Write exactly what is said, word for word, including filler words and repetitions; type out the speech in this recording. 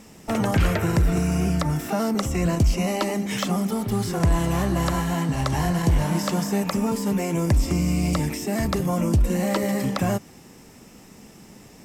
Maman dans ta vie, ma famille c'est la tienne. Chantons tous la la la la la la la. Et sur cette douce mélodie, accepte devant l'autel.